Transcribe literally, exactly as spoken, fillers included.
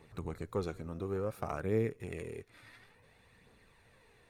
qualche cosa che non doveva fare e